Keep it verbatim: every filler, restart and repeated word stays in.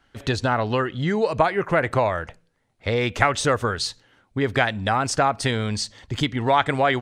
does not alert you about your credit card. Hey, couch surfers, we have got nonstop tunes to keep you rocking while you